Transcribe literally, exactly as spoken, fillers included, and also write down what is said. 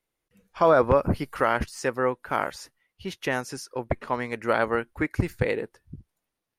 However, he crashed several cars; his chances of becoming a driver quickly faded.